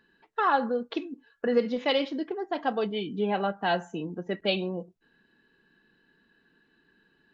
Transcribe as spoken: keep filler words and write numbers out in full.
Pago. Que, por exemplo, diferente do que você acabou de, de relatar, assim, você tem